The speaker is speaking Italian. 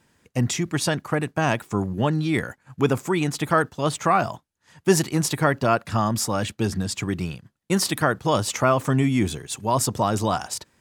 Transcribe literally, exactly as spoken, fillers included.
and two percent credit back for one year with a free Instacart Plus trial. Visit instacart.com slash business to redeem. Instacart Plus trial for new users while supplies last.